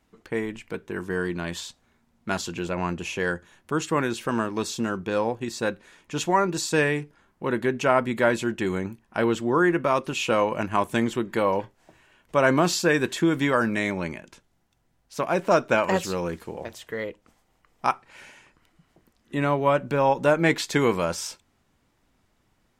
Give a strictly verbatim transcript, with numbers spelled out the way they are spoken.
page, but they're very nice messages I wanted to share. First one is from our listener, Bill. He said, just wanted to say what a good job you guys are doing. I was worried about the show and how things would go, but I must say the two of you are nailing it. So I thought that was that's, really cool. That's great. I, you know what, Bill? That makes two of us.